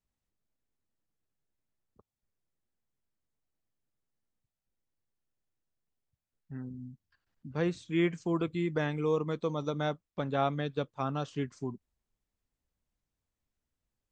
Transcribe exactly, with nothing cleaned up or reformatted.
हम्म। भाई street food की बैंगलोर में तो मतलब मैं पंजाब में जब था ना, स्ट्रीट फूड